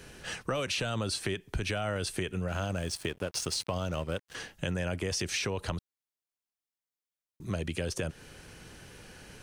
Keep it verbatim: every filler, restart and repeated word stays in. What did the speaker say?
Rohit Sharma's fit, Pujara's fit, and Rahane's fit. That's the spine of it. And then I guess if Shaw comes, maybe goes down.